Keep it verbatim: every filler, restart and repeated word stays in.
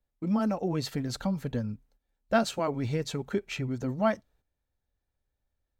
we might not always feel as confident. That's why we're here to equip you with the right